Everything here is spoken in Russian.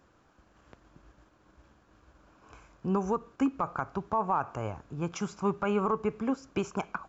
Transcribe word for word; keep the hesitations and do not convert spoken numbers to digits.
ну вот ты пока туповатая я чувствую по европе плюс песня охуенная